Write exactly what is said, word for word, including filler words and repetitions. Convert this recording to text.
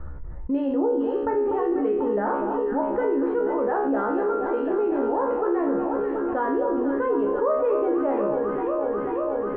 నేను ఏ పరిచయాలు లేకుండా ఒక్క నిమిషం కూడా వ్యాయామం చేయలేనేమో అనుకున్నాను, కానీ ఇంకా ఎక్కువ చేయగలిగాను.